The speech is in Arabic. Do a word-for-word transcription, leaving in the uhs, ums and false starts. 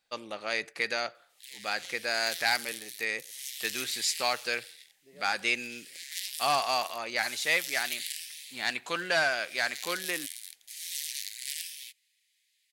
توصل لغاية كده، وبعد كده تعمل ت- تدوس ستارتر بعدين. اه اه اه يعني شايف يعني يعني كل يعني كل ال-